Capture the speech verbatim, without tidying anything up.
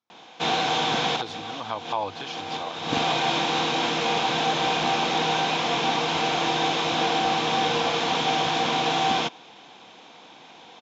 Because you know how politicians are.